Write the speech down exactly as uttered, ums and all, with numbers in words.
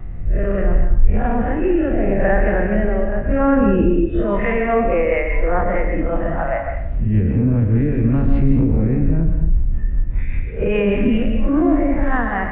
Eh, aquí yo tengo que creer que viene de educación y yo creo que se va a hacer entonces a ver. ¿Y el número de más quinientos cuarenta? Eh, ¿cómo está?